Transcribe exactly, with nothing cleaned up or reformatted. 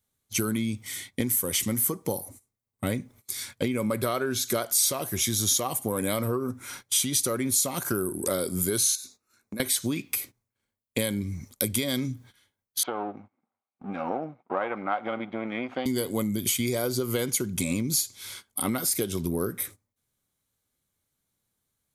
journey in freshman football, right? And, you know, my daughter's got soccer. She's a sophomore now, and her she's starting soccer uh, this next week. And again, so no, right? I'm not going to be doing anything that when the, she has events or games, I'm not scheduled to work.